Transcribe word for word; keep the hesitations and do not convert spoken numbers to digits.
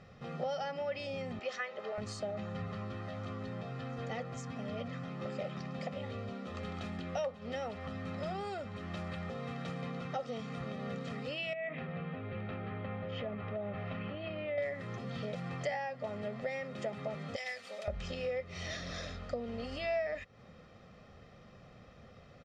Well, I'm already behind everyone, so that's bad. Okay, come here. Oh, no. Uh. Okay, here. Jump off here. Hit that, go on the ramp, jump up there, go up here, go in the air.